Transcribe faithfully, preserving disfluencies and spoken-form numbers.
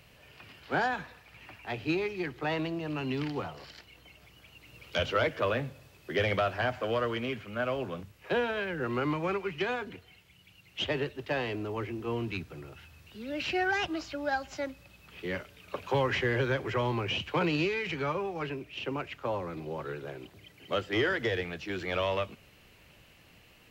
Well, I hear you're planning in a new well. That's right, Cully. We're getting about half the water we need from that old one. I remember when it was dug. Said at the time there wasn't going deep enough. You were sure right, Mister Wilson. Yeah, of course, sir. That was almost twenty years ago. Wasn't so much calling water then. Must the irrigating that's using it all up.